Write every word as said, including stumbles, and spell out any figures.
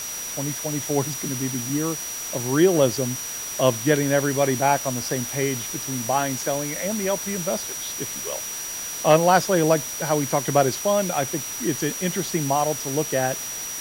twenty twenty-four is going to be the year of realism, of getting everybody back on the same page between buying, selling, and the L P investors, if you will. Uh, and lastly, I like how we talked about his fund. I think it's an interesting model to look at